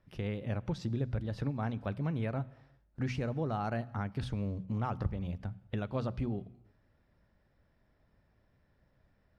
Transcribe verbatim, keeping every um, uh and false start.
che era possibile per gli esseri umani in qualche maniera riuscire a volare anche su un, un altro pianeta. E la cosa più